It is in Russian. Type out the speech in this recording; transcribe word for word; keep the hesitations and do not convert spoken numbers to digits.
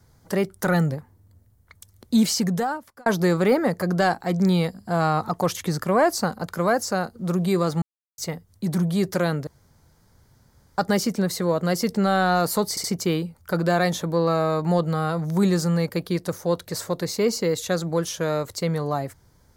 смотреть тренды. И всегда, в каждое время, когда одни э, окошечки закрываются, открываются другие возможности и другие тренды. Относительно всего. Относительно соцсетей, когда раньше было модно вылизанные какие-то фотки с фотосессии, а сейчас больше в теме лайв.